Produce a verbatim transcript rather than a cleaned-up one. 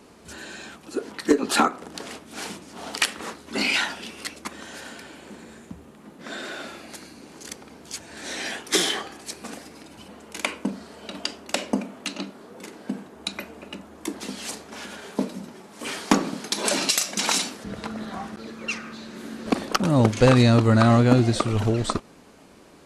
with a little tuck. There. Well, barely over an hour ago, this was a horse